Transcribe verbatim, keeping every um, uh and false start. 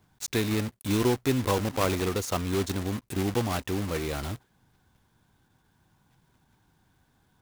Australian European ഭൗമപാളികളുടെ സംയോജനവും രൂപമാറ്റവും വഴിയാണ്